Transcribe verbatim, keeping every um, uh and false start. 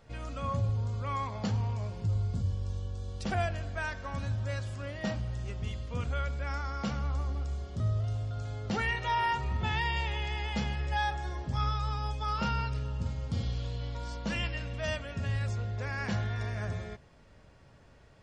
Do no wrong, turning back on his best friend if he put her down. When a man loves a woman, spend his very last dime.